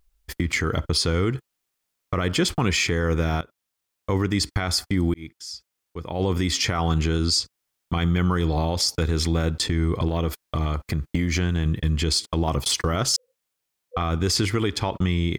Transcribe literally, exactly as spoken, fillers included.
future episode. But I just want to share that over these past few weeks, with all of these challenges, my memory loss that has led to a lot of uh, confusion and, and just a lot of stress, uh, this has really taught me